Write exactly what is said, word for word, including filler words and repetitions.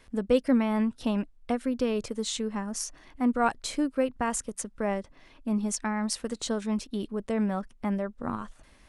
The baker man came every day to the shoe house, and brought two great baskets of bread in his arms for the children to eat with their milk and their broth.